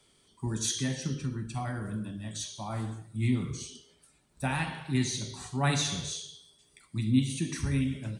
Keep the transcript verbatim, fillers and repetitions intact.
who are scheduled to retire in the next five years. That is a crisis. We need to train